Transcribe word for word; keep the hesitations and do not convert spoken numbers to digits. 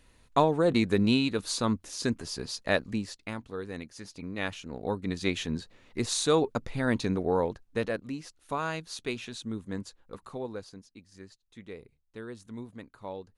Already the need of some synthesis, at least ampler than existing national organizations, is so apparent in the world that at least five spacious movements of coalescence exist today. There is the movement called